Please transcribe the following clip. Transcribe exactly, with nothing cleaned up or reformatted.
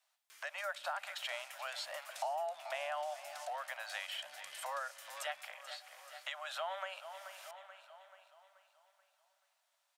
The New York Stock Exchange was an all-male organization for decades. It was only